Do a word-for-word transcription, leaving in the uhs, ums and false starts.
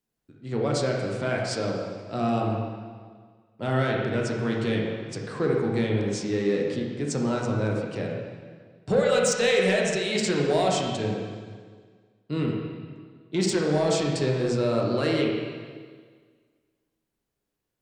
You can watch after the fact. So, um, all right, but that's a great game. It's a critical game in the C A A. Keep get some eyes on that if you can. Portland State heads to Eastern Washington. Hmm. Eastern Washington is uh, laying